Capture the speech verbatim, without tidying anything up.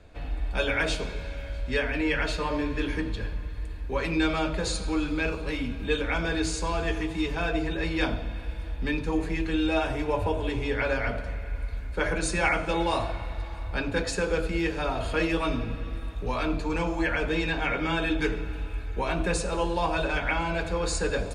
العشر يعني عشر من ذي الحجة، وإنما كسب المرء للعمل الصالح في هذه الأيام من توفيق الله وفضله على عبده، فاحرص يا عبد الله أن تكسب فيها خيرا، وأن تنوع بين أعمال البر، وأن تسأل الله الأعانة والسداد.